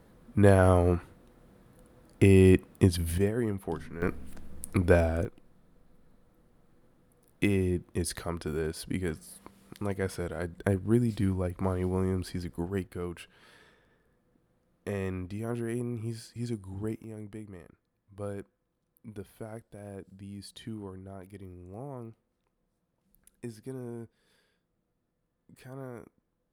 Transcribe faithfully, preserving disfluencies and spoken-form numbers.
Now, it is very unfortunate that it has come to this because, like I said, I I really do like Monty Williams. He's a great coach. And DeAndre Ayton, he's he's a great young big man. But the fact that these two are not getting along is going to kind of